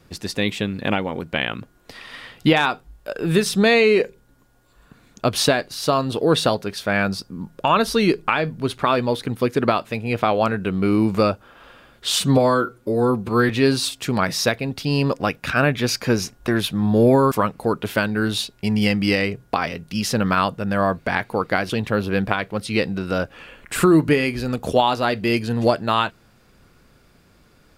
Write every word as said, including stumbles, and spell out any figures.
his distinction, and I went with Bam. Yeah, this may upset Suns or Celtics fans. Honestly, I was probably most conflicted about thinking if I wanted to move uh, Smart or Bridges to my second team, like kind of just because there's more front court defenders in the N B A by a decent amount than there are backcourt guys in terms of impact. Once you get into the true bigs and the quasi bigs and whatnot,